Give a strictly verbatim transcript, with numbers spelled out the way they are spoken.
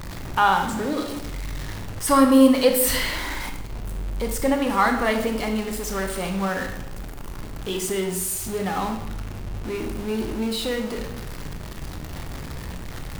Um, Truly. So I mean, it's it's gonna be hard, but I think I mean it's the sort of thing where Aces, you know, we we we should